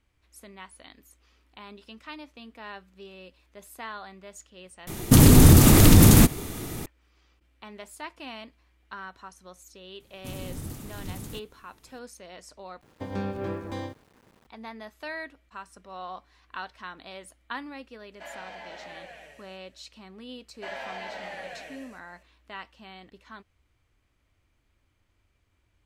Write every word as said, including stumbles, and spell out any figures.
senescence. And you can kind of think of the, the cell in this case as... And the second uh, possible state is known as apoptosis, or... And then the third possible outcome is unregulated cell division, which can lead to the formation of a tumor that can become